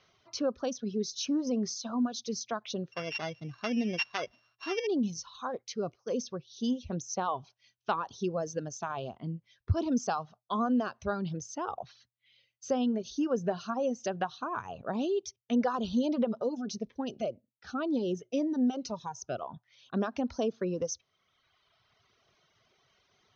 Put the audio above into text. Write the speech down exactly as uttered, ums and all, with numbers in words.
to a place where he was choosing so much destruction for his life and hardening his heart, hardening his heart to a place where he himself thought he was the Messiah and put himself on that throne himself, saying that he was the highest of the high, right? And God handed him over to the point that Kanye is in the mental hospital. I'm not going to play for you this.